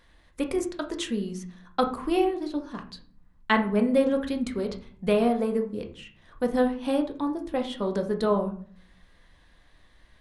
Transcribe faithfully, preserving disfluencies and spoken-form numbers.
Thickest of the trees, a queer little hut, and when they looked into it, there lay the witch, with her head on the threshold of the door.